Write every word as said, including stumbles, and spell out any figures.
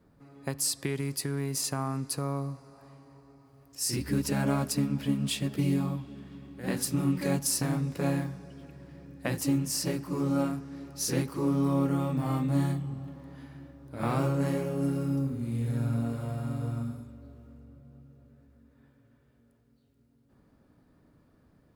et Spiritui Sancto, sicut erat in principio, et nunc et semper, et in saecula saeculorum. Amen. Alleluia.